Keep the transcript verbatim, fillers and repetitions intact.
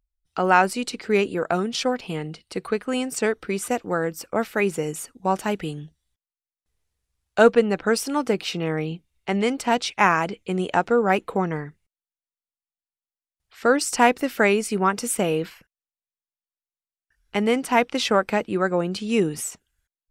allows you to create your own shorthand to quickly insert preset words or phrases while typing. Open the Personal Dictionary and then touch Add in the upper right corner. First, type the phrase you want to save, and then type the shortcut you are going to use.